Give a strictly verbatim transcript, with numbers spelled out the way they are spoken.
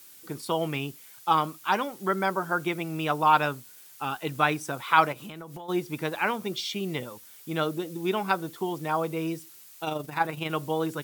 console me. Um, I don't remember her giving me a lot of uh, advice of how to handle bullies because I don't think she knew. You know, th- we don't have the tools nowadays of how to handle bullies like